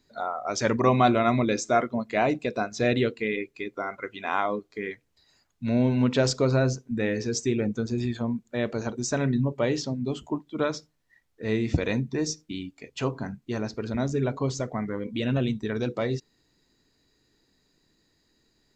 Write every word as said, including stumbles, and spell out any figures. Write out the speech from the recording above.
a, a hacer bromas, lo van a molestar, como que, ay, qué tan serio, qué, qué tan refinado, que mu- muchas cosas de ese estilo. Entonces, sí son, eh, a pesar de estar en el mismo país, son dos culturas eh, diferentes y que chocan. Y a las personas de la costa, cuando vienen al interior del país,